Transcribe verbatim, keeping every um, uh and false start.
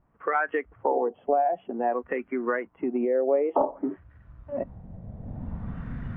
project forward slash, and that'll take you right to the airways.